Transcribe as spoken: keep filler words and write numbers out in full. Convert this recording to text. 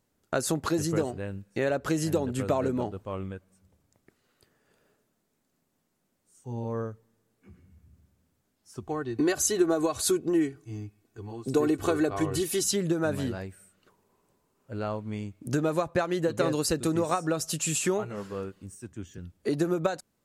à son président et à la présidente du Parlement. Merci de m'avoir soutenu dans l'épreuve la plus difficile de ma vie, de m'avoir permis d'atteindre cette honorable institution et de me battre